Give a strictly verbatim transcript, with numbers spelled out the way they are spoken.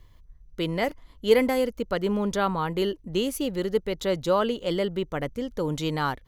பின்னர் இரண்டாயிரத்து பதிமூன்றாம் ஆண்டில் தேசிய விருது பெற்ற ஜாலி எல்எல்பி படத்தில் தோன்றினார்.